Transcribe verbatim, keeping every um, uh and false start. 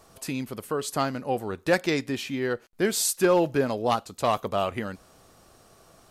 team for the first time in over a decade this year. There's still been a lot to talk about here in